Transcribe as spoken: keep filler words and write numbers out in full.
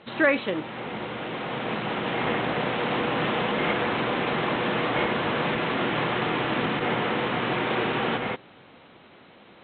Registration.